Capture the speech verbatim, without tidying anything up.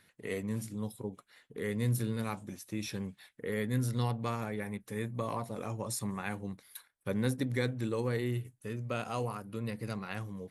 آه، ننزل نخرج، آه، ننزل نلعب بلاي ستيشن، آه، ننزل نقعد بقى. يعني ابتديت بقى اقعد على القهوة اصلا معاهم. فالناس دي بجد اللي هو ايه، ابتديت بقى اوعى الدنيا كده معاهم.